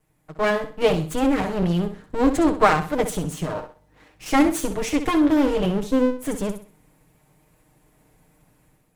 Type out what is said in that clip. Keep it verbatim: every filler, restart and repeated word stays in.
法官愿意接纳一名无助寡妇的请求，神岂不是更乐意聆听自己